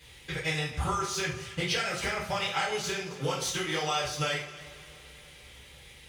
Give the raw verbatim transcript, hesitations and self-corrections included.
and in person. Hey, John, it was kind of funny. I was in one studio last night,